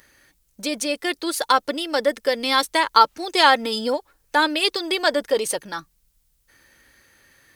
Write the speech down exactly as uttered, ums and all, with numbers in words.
जे जेकर तुस अपनी मदद करने आस्तै आपूं त्यार नेईं ओ, तां में तुं'दी मदद करी सकनां।